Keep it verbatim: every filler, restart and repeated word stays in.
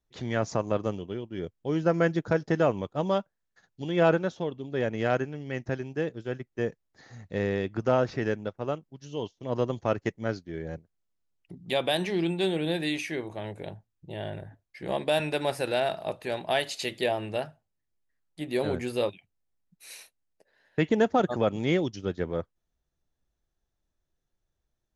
kimyasallardan dolayı oluyor. O yüzden bence kaliteli almak, ama bunu Yaren'e sorduğumda, yani Yaren'in mentalinde özellikle e, gıda şeylerinde falan ucuz olsun alalım fark etmez diyor yani. Ya bence üründen ürüne değişiyor bu kanka. Yani şu an ben de mesela atıyorum ayçiçek yağında gidiyorum Evet. ucuza alıyorum. Peki ne farkı var? Niye ucuz acaba?